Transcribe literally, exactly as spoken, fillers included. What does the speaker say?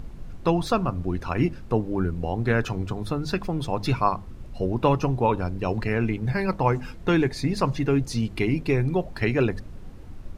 到新聞媒體到互聯網嘅重重信息封鎖之下，好多中國人，尤其係年輕一代，對歷史甚至對自己嘅屋企嘅歷